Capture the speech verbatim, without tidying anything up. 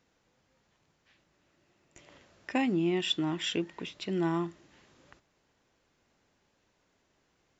конечно ошибку стена